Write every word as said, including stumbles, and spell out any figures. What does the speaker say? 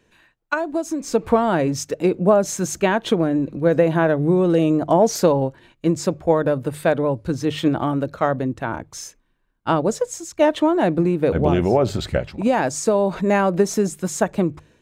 I wasn't surprised. It was Saskatchewan where they had a ruling also in support of the federal position on the carbon tax. Uh, was it Saskatchewan? I believe it I was. I believe it was Saskatchewan. Yeah, so now this is the second